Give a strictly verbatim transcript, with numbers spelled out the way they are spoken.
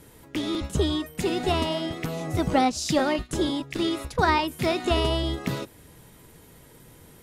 Teeth today, so brush your teeth at least twice a day.